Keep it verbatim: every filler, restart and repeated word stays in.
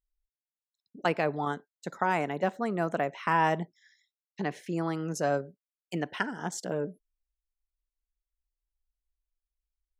like I want to cry. And I definitely know that I've had kind of feelings of in the past of